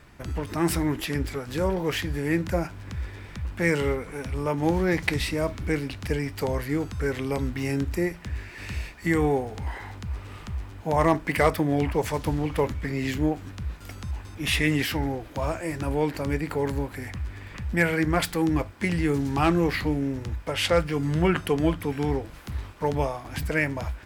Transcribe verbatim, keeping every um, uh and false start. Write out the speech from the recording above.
L'importanza non c'entra, geologo si diventa per l'amore che si ha per il territorio, per l'ambiente. Io ho arrampicato molto, ho fatto molto alpinismo, i segni sono qua e una volta mi ricordo che mi era rimasto un appiglio in mano su un passaggio molto molto duro, roba estrema.